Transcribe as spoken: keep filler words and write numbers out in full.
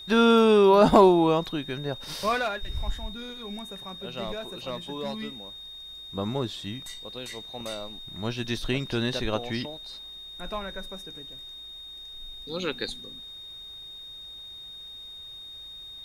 deux. Oh, un truc, à me dire. Voilà, elle tranche en deux, au moins ça fera un peu ah, de dégâts. J'ai un, un power deux moi. Bah moi aussi. Bon, attendez, je reprends ma... Moi j'ai des strings, tenez, c'est gratuit. Attends, on la casse pas s'il te plaît. Non, je la casse pas.